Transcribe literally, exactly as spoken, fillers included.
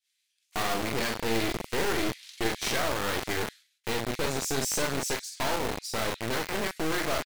Uh, we have a very good shower right here, and because this is seven six tall inside, you're not going to have to worry about